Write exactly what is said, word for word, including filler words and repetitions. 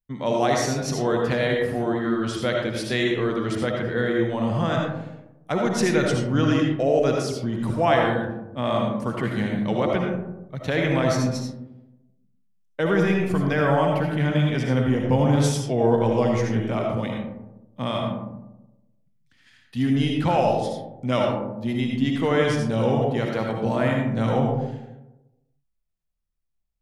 a license or a tag for your respective state or the respective area you want to hunt, I would say that's really all that's required um, for turkey hunting. A weapon, a tag and license. Everything from there on, turkey hunting is going to be a bonus or a luxury at that point. Um, do you need calls? No. Do you need decoys? No. Do you have to have a blind? No.